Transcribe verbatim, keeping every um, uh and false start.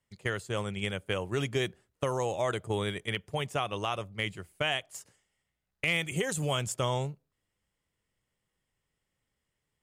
carousel in the N F L. Really good, thorough article, and, and it points out a lot of major facts. And here's one, Stone.